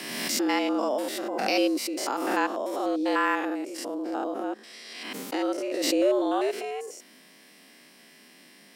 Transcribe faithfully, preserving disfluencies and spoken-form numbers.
Mijn overeenties al jaren is onthouden. En wat ik dus heel mooi vind,